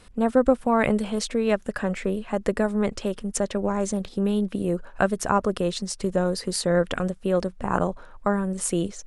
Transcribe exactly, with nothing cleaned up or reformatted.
Never before in the history of the country had the government taken such a wise and humane view of its obligations to those who served on the field of battle or on the seas.